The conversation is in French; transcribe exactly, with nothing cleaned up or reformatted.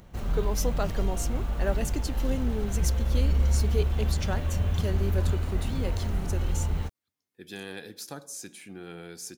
Commençons par le commencement. Alors, est-ce que tu pourrais nous expliquer ce qu'est Abstract? Quel est votre produit et à qui vous vous adressez? Eh bien, Abstract, c'est une, c'est